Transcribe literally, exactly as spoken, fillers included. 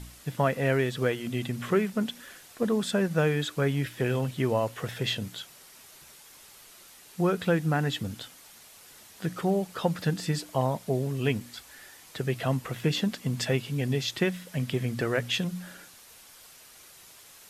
Define areas where you need improvement, but also those where you feel you are proficient. Workload management. The core competencies are all linked. To become proficient in taking initiative and giving direction,